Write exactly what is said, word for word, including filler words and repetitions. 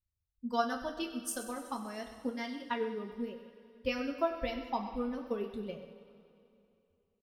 গণপতি উৎসৱৰ সময়ত সোণালী আৰু ৰঘুৱে তেওঁলোকৰ প্ৰেম সম্পূৰ্ণ কৰি তোলে।